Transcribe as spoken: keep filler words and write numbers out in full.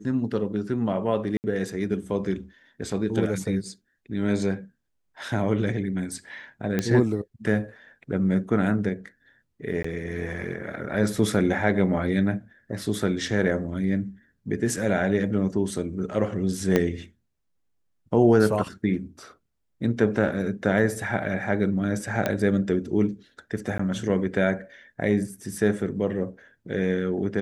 اتنين مترابطين مع بعض ليه بقى يا سيدي الفاضل، يا صديقي قول يا سيد. العزيز؟ لماذا؟ هقول لك لماذا. علشان قول. انت لما يكون عندك آه، عايز توصل لحاجة معينة، عايز توصل لشارع معين، بتسأل عليه قبل ما توصل، اروح له ازاي. هو ده صح. التخطيط. انت بتا... انت عايز تحقق الحاجة المعينة، عايز تحقق زي ما انت بتقول، تفتح المشروع بتاعك، عايز تسافر بره